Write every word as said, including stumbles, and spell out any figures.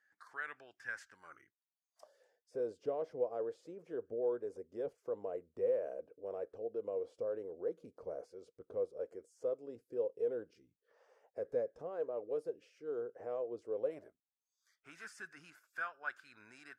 Credible testimony. Says, Joshua, I received your board as a gift from my dad when I told him I was starting Reiki classes because I could suddenly feel energy. At that time, I wasn't sure how it was related. He just said that he felt like he needed